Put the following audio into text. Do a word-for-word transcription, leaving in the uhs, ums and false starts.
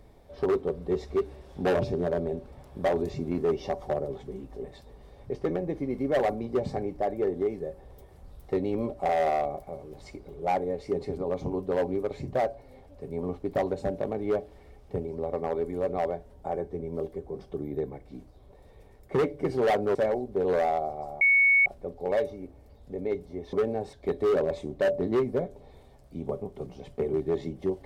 sobretot des que molt assenyadament vau decidir deixar fora els vehicles. Estem en definitiva a la milla sanitària de Lleida. Tenim l'àrea de Ciències de la Salut de la Universitat, tenim l'Hospital de Santa Maria, tenim l'Arnau de Vilanova, ara tenim el que construirem aquí. Crec que és la seu de la, del Col·legi de Metges Venes que té a la ciutat de Lleida i bueno, doncs espero i desitjo